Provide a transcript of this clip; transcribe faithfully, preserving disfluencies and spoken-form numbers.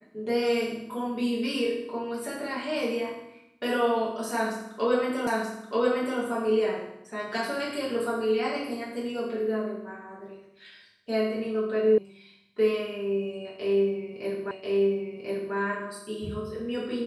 de convivir con esa tragedia, pero, o sea, obviamente las obviamente los familiares. O sea, en caso de que los familiares que hayan tenido pérdida de padres, que hayan tenido pérdida de, eh, herma- eh, hermanos, hijos, en mi opinión,